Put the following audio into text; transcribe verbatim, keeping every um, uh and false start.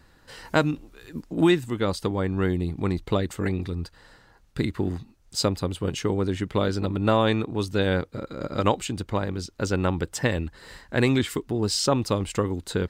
Um, with regards to Wayne Rooney, when he's played for England, people sometimes weren't sure whether he should play as a number nine. Was there uh, an option to play him as, as a number ten? And English football has sometimes struggled to